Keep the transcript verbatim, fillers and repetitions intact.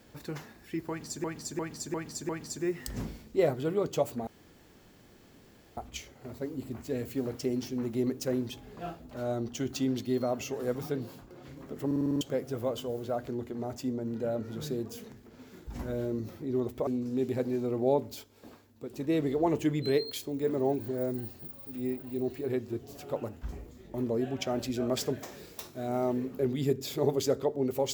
After three points today, points today, points today, points today, points today. Yeah, it was a really tough match. I think you could uh, feel the tension in the game at times. Um, two teams gave absolutely everything. But from my perspective, that's always I can look at my team and, um, as I said, um, you know, they've put in maybe hidden the reward. But today we got one or two wee breaks. Don't get me wrong. Um, you, you know, Peterhead had a couple of unbelievable chances and missed them. Um, and we had obviously a couple in the first.